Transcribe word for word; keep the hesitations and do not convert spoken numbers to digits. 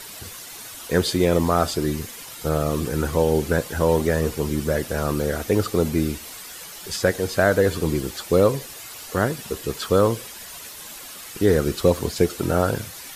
M C Animosity um, and the whole that whole game's gonna be back down there. I think it's gonna be the second Saturday. It's gonna be the twelfth, right? The, the twelfth. Yeah, the twelfth from six to nine.